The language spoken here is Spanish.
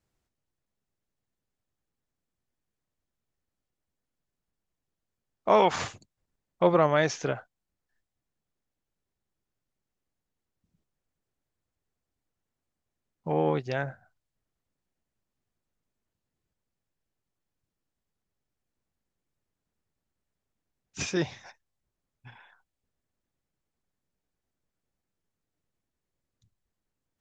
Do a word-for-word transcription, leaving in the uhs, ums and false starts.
Uf, obra maestra. Oh, ya. Sí.